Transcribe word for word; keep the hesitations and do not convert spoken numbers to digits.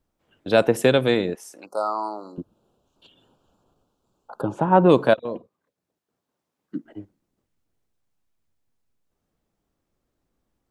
Já é a terceira vez. Então, tá cansado, eu quero.